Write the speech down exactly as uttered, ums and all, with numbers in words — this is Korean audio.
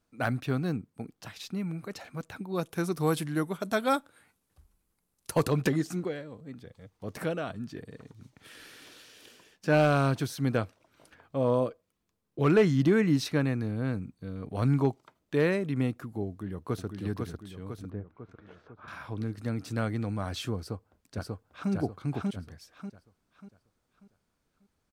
남편은 뭐 자신이 뭔가 잘못한 것 같아서 도와주려고 하다가 더 덤탱이 쓴 거예요. 이제 어떡하나 이제. 자, 좋습니다. 어, 원래 일요일 이 시간에는 원곡 대 리메이크 곡을 엮어서 들려드렸죠. 근데 아, 오늘 그냥 지나가기 너무 아쉬워서 짜서 한 곡 한 곡 준비했어요.